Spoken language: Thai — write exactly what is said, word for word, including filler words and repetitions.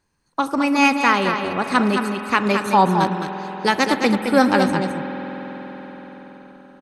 อ้อก็ไม่แน่ใจอะแต่ว่าทำในทำในคอมอะแล้วก็จะเป็นเครื่องอะไรของ